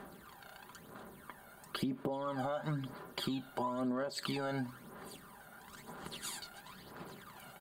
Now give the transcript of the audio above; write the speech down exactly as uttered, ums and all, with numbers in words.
Keep on hunting, keep on rescuing.